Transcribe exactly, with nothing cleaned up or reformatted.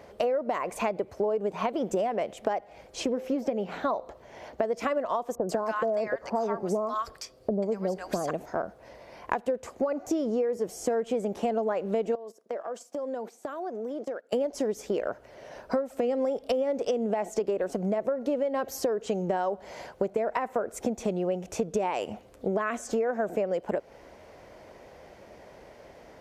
Airbags had deployed with heavy damage, but she refused any help. By the time an officer got there, the car was locked and there was no sign of her. After twenty years of searches and candlelight vigils, there are still no solid leads or answers here. Her family and investigators have never given up searching, though, with their efforts continuing today. Last year, her family put up